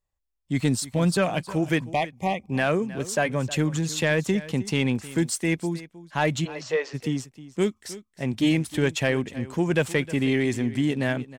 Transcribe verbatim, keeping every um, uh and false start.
You can sponsor a COVID backpack now with Saigon Children's Charity containing food staples, hygiene necessities, books and games to a child in COVID-affected areas in Vietnam